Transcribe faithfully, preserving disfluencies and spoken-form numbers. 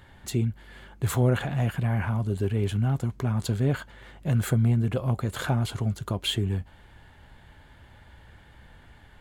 De vorige eigenaar haalde de resonatorplaten weg en verminderde ook het gaas rond de capsule.